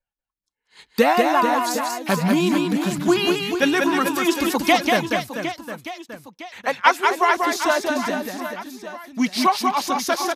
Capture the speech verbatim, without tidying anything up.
Their lives have meaning because we, the living, refuse to forget them. And as we rise to certain death, we trust our successors